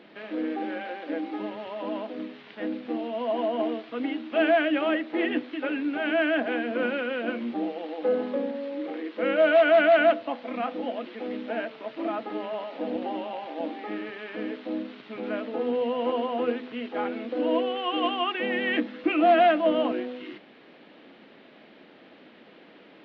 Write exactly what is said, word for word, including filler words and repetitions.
E so, mi sveglio ai fischi del nembo, ripeto fra tuoni, ripeto fra tuoni, le dolci canzoni, le dolci